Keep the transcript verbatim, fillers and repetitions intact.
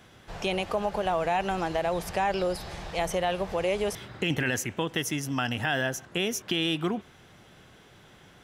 Tiene cómo colaborarnos, mandar a buscarlos, hacer algo por ellos. Entre las hipótesis manejadas es que el grupo